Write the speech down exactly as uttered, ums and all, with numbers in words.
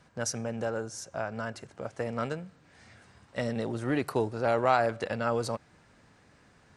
Nelson Mandela's uh, ninetieth birthday in London. And it was really cool because I arrived and I was on